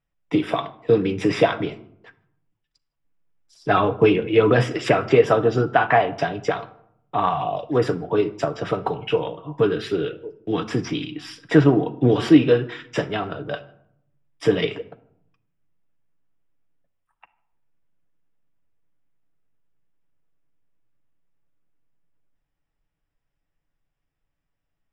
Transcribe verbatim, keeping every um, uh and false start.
地方，就是名字下面，然后会有有个小介绍，就是大概讲一讲啊、呃、为什么会找这份工作，或者是我自己就是我我是一个怎样的人之类的。